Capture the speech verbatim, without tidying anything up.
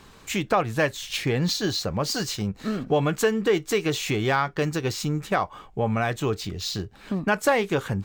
剧到底在诠释什么事情？嗯，我们针对这个血压跟这个心跳，我们来做解释。嗯，那再一个很